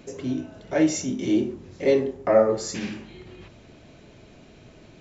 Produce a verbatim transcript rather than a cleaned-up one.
P I C A and R C